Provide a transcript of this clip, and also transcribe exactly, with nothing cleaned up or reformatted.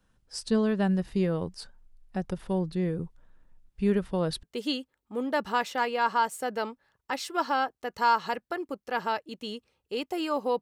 stiller than the fields at the full dew, beautiful as तिः मुण्डभाषायाः सदम् अश्वः तथा हर्पन् पुत्रः इति एतयोः